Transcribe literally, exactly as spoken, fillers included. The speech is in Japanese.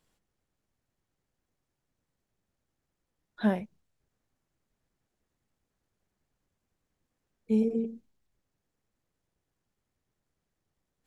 はい。えー、